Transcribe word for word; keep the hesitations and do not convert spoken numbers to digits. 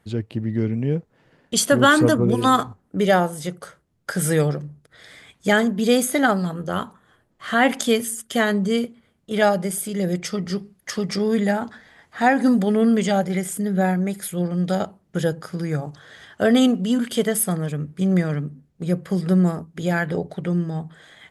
olacak gibi görünüyor. İşte ben Yoksa de böyle buna birazcık kızıyorum. Yani bireysel anlamda herkes kendi iradesiyle ve çocuk çocuğuyla her gün bunun mücadelesini vermek zorunda bırakılıyor. Örneğin bir ülkede sanırım, bilmiyorum yapıldı mı, bir yerde okudum mu?